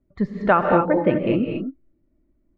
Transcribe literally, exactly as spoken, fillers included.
to stop overthinking,